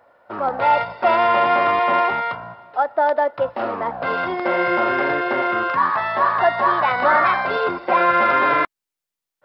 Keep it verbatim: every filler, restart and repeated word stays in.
込めてお届けします。こちらの渚